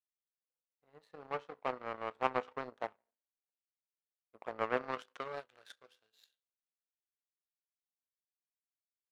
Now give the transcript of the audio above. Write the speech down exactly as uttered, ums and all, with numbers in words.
Es hermoso cuando nos damos cuenta, cuando vemos todas las cosas